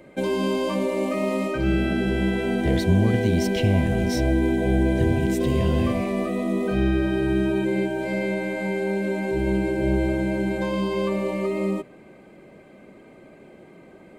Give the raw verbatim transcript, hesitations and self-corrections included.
There's more to these cans than meets the eye.